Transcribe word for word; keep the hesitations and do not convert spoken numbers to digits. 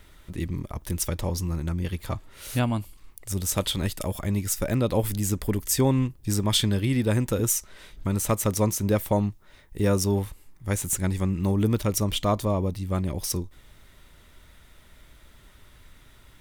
Eben ab den zweitausendern in Amerika. Ja, Mann. Also das hat schon echt auch einiges verändert, auch wie diese Produktion, diese Maschinerie, die dahinter ist. Ich meine, das hat es halt sonst in der Form eher so, ich weiß jetzt gar nicht, wann No Limit halt so am Start war, aber die waren ja auch so